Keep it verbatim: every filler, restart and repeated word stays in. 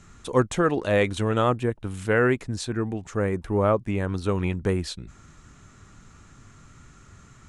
or turtle eggs are an object of very considerable trade throughout the Amazonian basin.